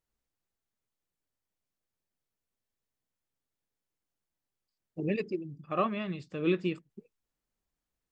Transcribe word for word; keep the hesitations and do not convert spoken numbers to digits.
استابيليتي بنت حرام يعني، استابيليتي.